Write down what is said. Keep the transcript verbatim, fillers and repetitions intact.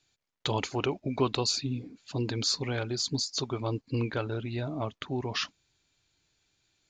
Dort wurde Ugo Dossi von dem Surrealismus zugewandten Galleria Arturos.